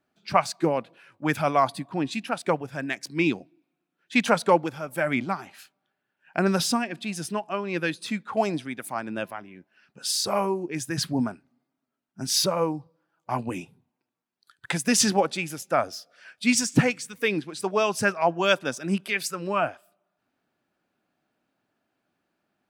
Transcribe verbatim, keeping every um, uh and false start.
trust God with her last two coins. She trusts God with her next meal. She trusts God with her very life. And in the sight of Jesus, not only are those two coins redefined in their value, but so is this woman. And so are we. Because this is what Jesus does. Jesus takes the things which the world says are worthless and he gives them worth.